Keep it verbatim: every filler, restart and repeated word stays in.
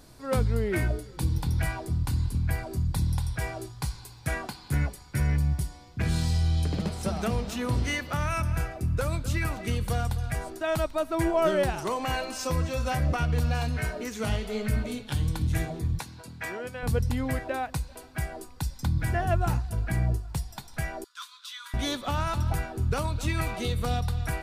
Agree. So don't you give up, don't you give up. Stand up as a warrior. The Roman soldiers of Babylon is riding behind you. You never deal with that. Never. Don't you give up, don't you give up.